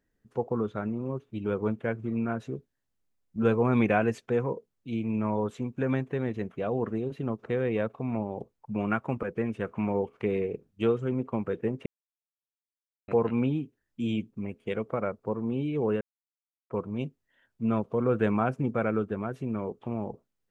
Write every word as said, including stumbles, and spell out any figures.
un poco los ánimos y luego entré al gimnasio. Luego me miraba al espejo y no simplemente me sentía aburrido, sino que veía como, como una competencia, como que yo soy mi competencia por mí y me quiero parar por mí, voy a por mí, no por los demás ni para los demás, sino como